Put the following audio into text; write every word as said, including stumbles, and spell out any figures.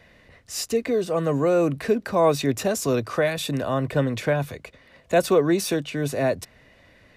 Stickers on the road could cause your Tesla to crash into oncoming traffic. That's what researchers at